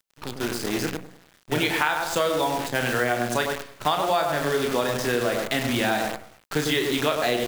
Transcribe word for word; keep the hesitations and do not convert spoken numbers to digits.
through the season. When you have so long to turn it around, it's like kind of why I've never really got into like N B A, because you you got eighty